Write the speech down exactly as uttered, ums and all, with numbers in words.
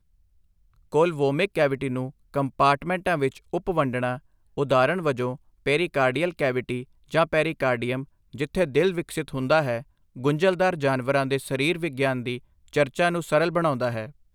ਕੋਲਵੋਮਿਕ cavity ਨੂੰ ਕੰਪਾਰਟਮੈਂਟਾਂ ਵਿੱਚ ਉਪ ਵੰਡਣਾ, ਉਦਾਹਰਣ ਵਜੋਂ ਪੇਰੀਕਾਰਡੀਅਲ ਕੈਵਿਟੀ ਜਾਂ ਪੈਰੀਕਾਰਡੀਅਮ, ਜਿੱਥੇ ਦਿਲ ਵਿਕਸਿਤ ਹੁੰਦਾ ਹੈ, ਗੁੰਝਲਦਾਰ ਜਾਨਵਰਾਂ ਦੇ ਸਰੀਰ ਵਿਗਿਆਨ ਦੀ ਚਰਚਾ ਨੂੰ ਸਰਲ ਬਣਾਉਂਦਾ ਹੈ।